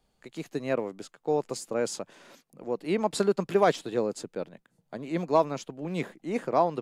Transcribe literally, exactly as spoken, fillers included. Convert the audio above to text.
каких-то нервов, без какого-то стресса. Вот. И им абсолютно плевать, что делает соперник. Они, им главное, чтобы у них их раунды